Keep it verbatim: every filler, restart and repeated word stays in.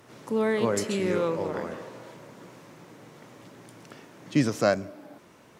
Glory, Glory to you, O Lord. Lord. Jesus said,